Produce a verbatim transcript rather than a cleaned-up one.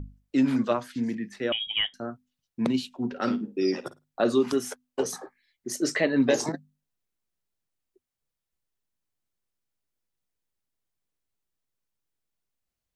in Waffen, Militär nicht gut angelegt. Also das, das, das ist kein Investment.